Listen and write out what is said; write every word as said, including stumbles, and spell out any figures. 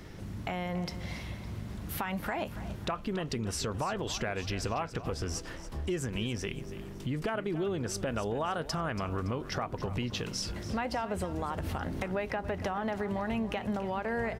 and find prey. Documenting the survival strategies of octopuses isn't easy. You've got to be willing to spend a lot of time on remote tropical beaches. My job is a lot of fun. I'd wake up at dawn every morning, get in the water,